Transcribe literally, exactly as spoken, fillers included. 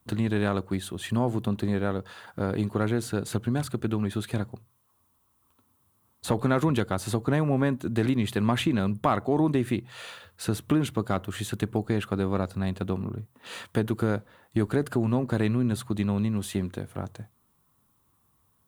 întâlnire reală cu Isus și nu au avut o întâlnire reală, îi încurajez să, să primească pe Domnul Isus chiar acum. Sau când ajungi acasă, sau când ai un moment de liniște, în mașină, în parc, oriunde-i fi, să-ți plângi păcatul și să te pocăiești cu adevărat înaintea Domnului. Pentru că eu cred că un om care nu-i născut din nou nici nu simte, frate.